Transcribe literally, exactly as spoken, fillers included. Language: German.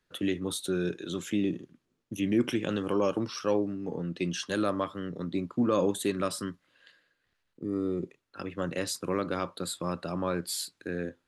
Natürlich musste so viel wie möglich an dem Roller rumschrauben und den schneller machen und den cooler aussehen lassen. Äh, habe ich meinen ersten Roller gehabt. Das war damals äh,